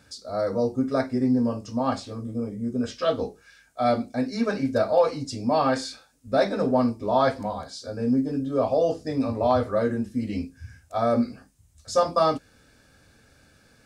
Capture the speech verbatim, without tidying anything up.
Uh, well, good luck getting them onto mice. You're going you're going to struggle. Um, and even if they are eating mice, they're going to want live mice. And then we're going to do a whole thing on live rodent feeding. Um, sometimes